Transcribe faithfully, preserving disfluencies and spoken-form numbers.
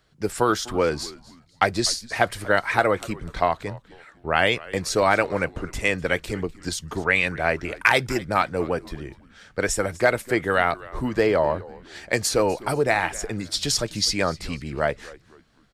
The first was, I just have to figure out how do I keep him talking, right? And so I don't want to pretend that I came up with this grand idea. I did not know what to do. But I said, I've got to figure out who they are. And so I would ask, and it's just like you see on T V, right?